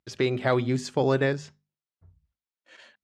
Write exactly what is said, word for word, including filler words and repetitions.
just being how useful it is.